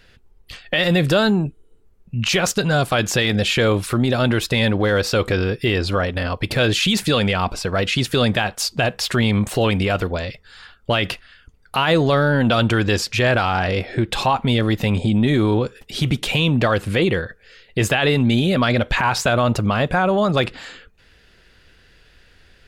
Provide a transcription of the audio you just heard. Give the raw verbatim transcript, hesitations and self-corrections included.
And they've done just enough, I'd say, in the show for me to understand where Ahsoka is right now, because she's feeling the opposite, right? She's feeling that that stream flowing the other way. Like, I learned under this Jedi who taught me everything he knew. He became Darth Vader. Is that in me? Am I going to pass that on to my Padawans? Like,